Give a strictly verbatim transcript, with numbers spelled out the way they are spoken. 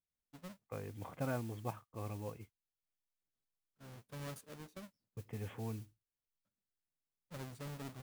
طيب مخترع المصباح الكهربائي؟ آه، توماس اديسون. والتليفون؟ الكسندر